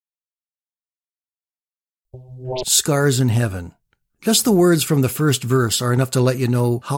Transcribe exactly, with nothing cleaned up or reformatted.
Scars in Heaven. Just the words from the first verse are enough to let you know how